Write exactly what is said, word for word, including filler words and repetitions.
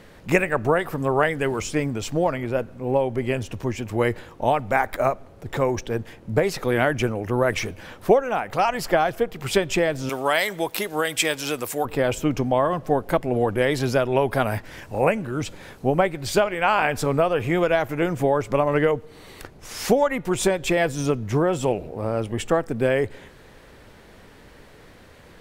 Getting a break from the rain they were seeing this morning as that low begins to push its way on back up the coast and basically in our general direction. For tonight, cloudy skies, fifty percent chances of rain. We'll keep rain chances in the forecast through tomorrow and for a couple of more days as that low kind of lingers. We'll make it to seventy-nine, so another humid afternoon for us, but I'm going to go forty percent chances of drizzle uh, as we start the day.